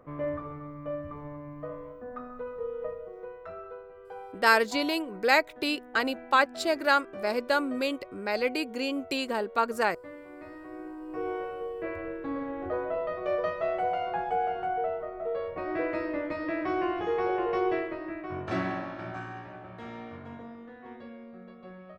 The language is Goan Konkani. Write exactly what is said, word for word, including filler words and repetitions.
दार्जिलिंग ब्लॅक टी आनी पांचशें ग्राम वहदम मिंट मेलडी ग्रीन टी घालपाक जाय.